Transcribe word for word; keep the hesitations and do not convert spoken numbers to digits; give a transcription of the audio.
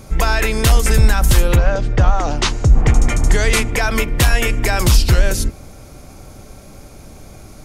Body knows and I feel left out. Girl, you got me down, you got me stressed.